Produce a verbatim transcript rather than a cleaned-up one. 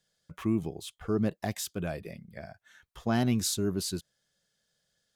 approvals, permit expediting, uh, planning services.